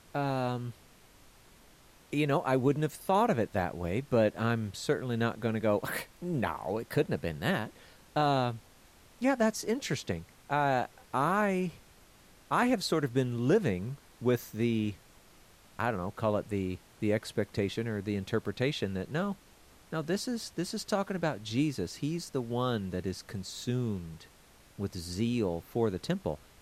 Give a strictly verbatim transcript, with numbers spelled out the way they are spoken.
Um, you know, I wouldn't have thought of it that way, but I'm certainly not going to go, no, it couldn't have been that. Uh, yeah, that's interesting. Uh, I, I have sort of been living with the, I don't know, call it the, the expectation or the interpretation that no, no, this is, this is talking about Jesus. He's the one that is consumed with zeal for the temple.